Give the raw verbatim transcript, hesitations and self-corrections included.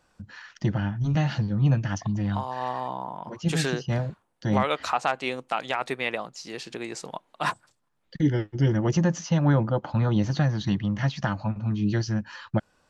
对吧？应该很容易能打成这样。我哦，记就是得之前，对，玩个卡萨丁打压对面两级，是这个意思吗？对的，对的，我记得之前我有个朋友也是钻石水平，他去打黄铜局就是。